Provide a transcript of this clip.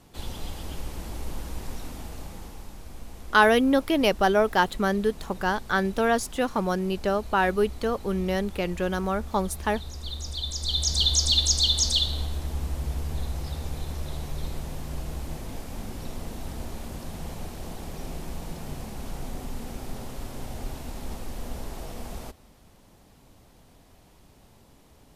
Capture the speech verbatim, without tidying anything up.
আৰণ্যকে নেপালৰ কাঠমাণ্ডুত থকা আন্তঃৰাষ্ট্ৰীয় সমন্বিত পাৰ্বত্য উন্নয়ন কেন্দ্ৰ নামৰ সংস্থাৰ